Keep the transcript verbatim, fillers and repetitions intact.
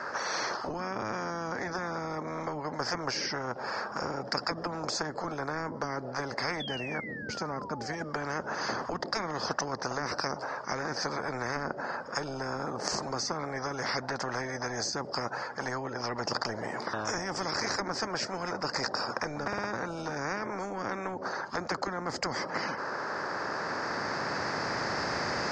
وإذا ما ثمش تقدم سيكون لنا بعد ذلك هيدرية باش تنعقد في إبانها وتقرر الخطوات اللاحقة على أثر أنها المسار النضالي حدته الهيدرية السابقة اللي هو الإضرابات الإقليمية. هي في الحقيقة ما ثمش مهلة دقيقة، أن الأهم هو أنه لن تكون مفتوحة.